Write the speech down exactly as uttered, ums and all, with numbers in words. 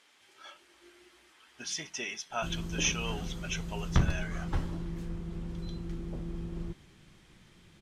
The city is part of the Shoals metropolitan area.